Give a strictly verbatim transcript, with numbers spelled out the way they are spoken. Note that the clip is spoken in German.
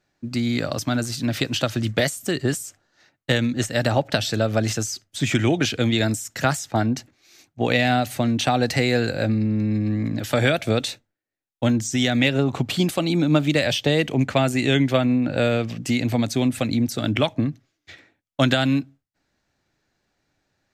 die aus meiner Sicht in der vierten Staffel die beste ist, ähm, ist er der Hauptdarsteller, weil ich das psychologisch irgendwie ganz krass fand, wo er von Charlotte Hale ähm, verhört wird und sie ja mehrere Kopien von ihm immer wieder erstellt, um quasi irgendwann äh, die Informationen von ihm zu entlocken. Und dann